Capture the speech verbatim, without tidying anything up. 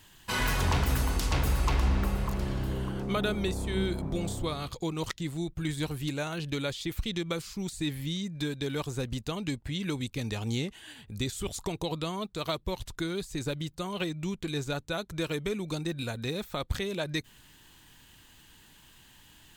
Madame, Messieurs, bonsoir. Au Nord Kivu, plusieurs villages de la chefferie de Bachou se vident de leurs habitants depuis le week-end dernier. Des sources concordantes rapportent que ces habitants redoutent les attaques des rebelles ougandais de l'A D F après la déclaration